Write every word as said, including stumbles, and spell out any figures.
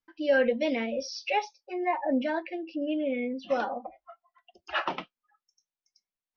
Pio Divina is stressed in the Anglican communion as well.